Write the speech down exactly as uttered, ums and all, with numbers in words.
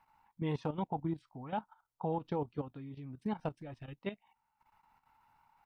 名将の国立公や校長卿という人物が殺害されて、